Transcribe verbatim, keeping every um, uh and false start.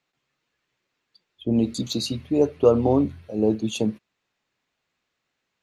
Son équipe se situe actuellement à la de championnat.